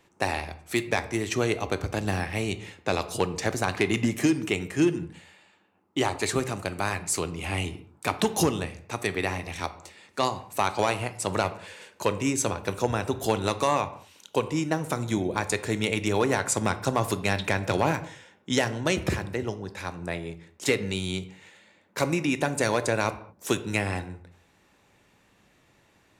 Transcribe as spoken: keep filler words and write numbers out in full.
แต่ฟีดแบ็กที่จะช่วยเอาไปพัฒนาให้แต่ละคนใช้ภาษาอังกฤษได้ดีขึ้นเก่งขึ้นอยากจะช่วยทำกันบ้านส่วนนี้ให้กับทุกคนเลยถ้าเป็นไปได้นะครับก็ฝากเอาไว้ฮะสำหรับคนที่สมัครกันเข้ามาทุกคนแล้วก็คนที่นั่งฟังอยู่อาจจะเคยมีไอเดียว่าอยากสมัครเข้ามาฝึกงานกันแต่ว่ายังไม่ทันได้ลงมือทำในเจนนี้คำนี้ดีตั้งใจว่าจะรับฝึกงาน